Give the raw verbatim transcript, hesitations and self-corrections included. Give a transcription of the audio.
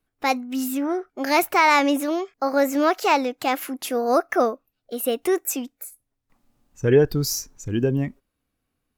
Pas de bisous, on reste à la maison. Heureusement qu'il y a le Cafuturoco. Et c'est tout de suite. Salut à tous, salut Damien.